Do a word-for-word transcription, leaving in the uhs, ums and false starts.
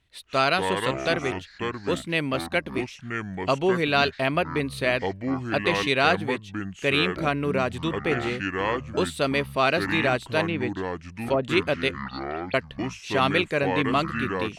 ਸਤਾਰਾਂ ਸੌ ਸੱਤਰ ਵਿੱਚ ਉਸ ਨੇ ਮਸਕਟ ਵਿੱਚ ਅਬੂ ਹਿਲਾਲ ਅਹਿਮਦ ਬਿਨ ਸੈਦ ਅਤੇ ਸ਼ਿਰਾਜ਼ ਵਿੱਚ ਕਰੀਮ ਖਾਨ ਨੂੰ ਰਾਜਦੂਤ ਭੇਜੇ। ਉਸ ਸਮੇਂ ਫ਼ਾਰਸ ਦੀ ਰਾਜਧਾਨੀ ਵਿੱਚ ਫ਼ੌਜੀ ਅਤੇ ਸ਼ਾਮਿਲ ਕਰਨ ਦੀ ਮੰਗ ਕੀਤੀ।